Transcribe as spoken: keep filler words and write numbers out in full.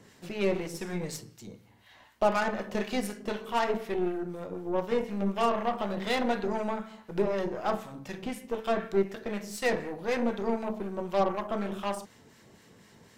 في ل سبعمائة وستين. طبعا التركيز التلقائي في وضعية المنظار الرقمي غير مدعومة عفوا التركيز التلقائي بتقنية السيرفو غير مدعومة في المنظار الرقمي الخاص